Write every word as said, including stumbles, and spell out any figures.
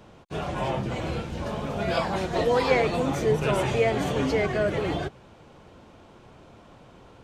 我也因此走遍世界各地。